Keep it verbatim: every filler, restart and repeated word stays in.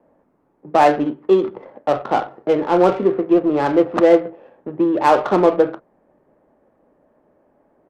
by the Eight of Cups. And I want you to forgive me, I misread the outcome of the